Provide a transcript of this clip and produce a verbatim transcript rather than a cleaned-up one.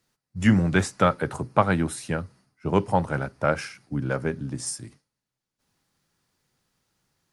Dût mon destin être pareil au sien, je reprendrais la tâche où il l'avait laissée.